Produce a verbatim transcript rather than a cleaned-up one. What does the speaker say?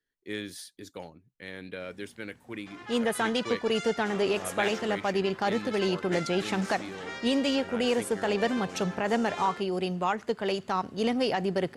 is is gone, and uh, there's been a quitting. இந்த சந்திப்பு குறித்து தனது எக்ஸ் வலைதள பதிவில் கருத்து வெளியிட்டுள்ள ஜெய்சங்கர், இந்திய குடியரசுத் தலைவர் மற்றும் பிரதமர் ஆகியோரின் வாழ்த்துக்களை தாம் இலங்கை அதிபருக்கு